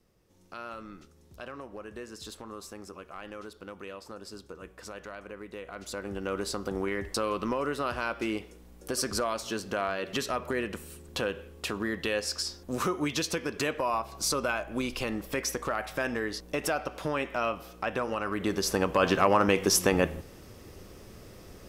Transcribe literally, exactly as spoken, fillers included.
Um, I don't know what it is. It's just one of those things that like I notice, but nobody else notices. But like, cause I drive it every day, I'm starting to notice something weird. So the motor's not happy. This exhaust just died. Just upgraded to, to, to rear discs. We just took the dip off so that we can fix the cracked fenders. It's at the point of, I don't want to redo this thing a budget. I want to make this thing a